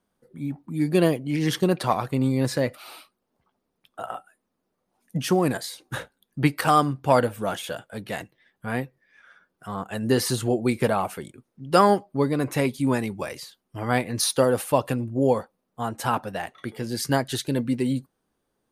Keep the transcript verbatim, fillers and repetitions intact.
you, you're gonna you're just gonna talk and you're gonna say, uh, join us, become part of Russia again, right? Uh, and this is what we could offer you. Don't, we're gonna take you anyways, all right? And start a fucking war on top of that, because it's not just gonna be the